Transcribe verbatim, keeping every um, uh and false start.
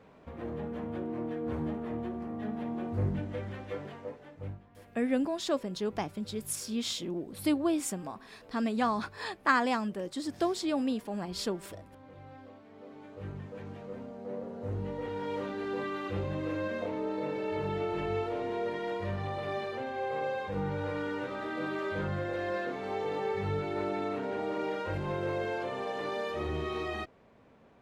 而人工授粉只有百分之七十五，所以为什么他们要大量的就是都是用蜜蜂来授粉？